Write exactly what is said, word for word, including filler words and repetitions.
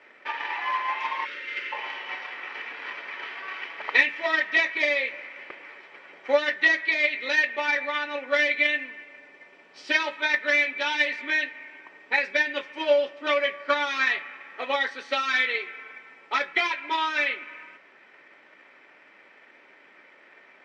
And for a decade, for a decade led by Ronald Reagan, self-aggrandizement has been the full-throated cry of our society. I've got mine.